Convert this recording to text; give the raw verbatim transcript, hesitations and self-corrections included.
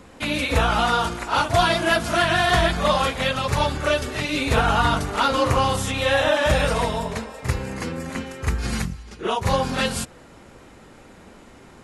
Agua y refresco y que no comprendía a los rocieros. Lo convencí.